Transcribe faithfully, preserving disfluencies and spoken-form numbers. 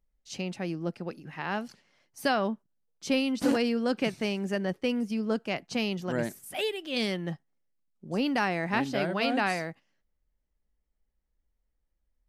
change how you look at what you have. So change the way you look at things, and the things you look at change. Let right. me say it again. Wayne Dyer. Hashtag Wayne Dyer.